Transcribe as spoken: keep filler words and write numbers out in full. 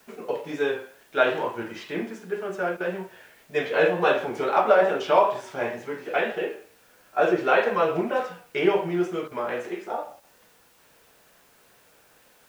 ob diese Gleichung auch wirklich stimmt, diese Differentialgleichung, indem ich einfach mal die Funktion ableite und schaue, ob dieses Verhältnis wirklich eintritt. Also ich leite mal hundert e hoch minus null Komma eins x ab.